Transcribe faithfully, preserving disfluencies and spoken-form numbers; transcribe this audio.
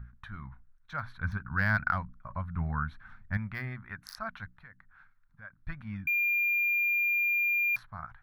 too, just as it ran out of doors, and gave it such a kick that Piggy spot.